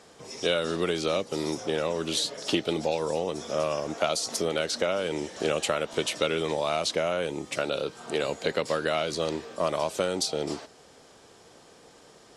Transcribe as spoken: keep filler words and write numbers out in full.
Yeah, everybody's up, and, you know, we're just keeping the ball rolling, um, pass it to the next guy, and, you know, trying to pitch better than the last guy, and trying to, you know, pick up our guys on, on offense. And